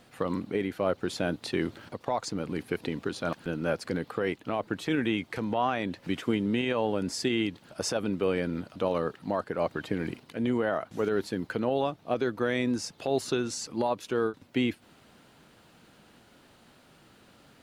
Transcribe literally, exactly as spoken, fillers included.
from eighty-five percent to approximately fifteen percent. And that's going to create an opportunity combined between meal and seed, a seven billion dollars market opportunity, a new era, whether it's in canola, other grains, pulses, lobster, beef.